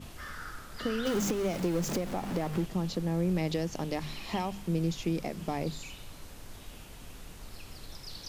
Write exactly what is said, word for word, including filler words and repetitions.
Clinics say that they will step up their precautionary measures on their health ministry advice.